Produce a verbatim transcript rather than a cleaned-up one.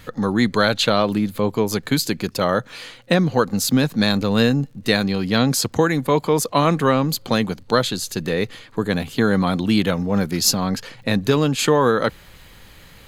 Marie Bradshaw, lead vocals, acoustic guitar, M. Horton Smith, mandolin, Daniel Young, supporting vocals on drums, playing with brushes today. We're going to hear him on lead on one of these songs, and Dylan Shorer,